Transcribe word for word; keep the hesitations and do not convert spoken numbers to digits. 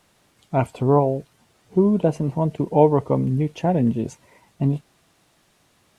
After all, who doesn't want to overcome new challenges and